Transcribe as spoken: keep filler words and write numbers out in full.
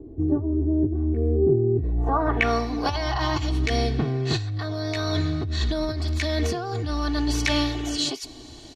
Storms in the don't know where I have been. I'm alone, no one to turn to, no one understands. She's